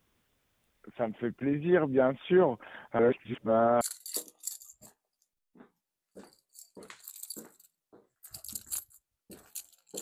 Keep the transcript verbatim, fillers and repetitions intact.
Ça me fait plaisir, bien sûr. Euh, bah...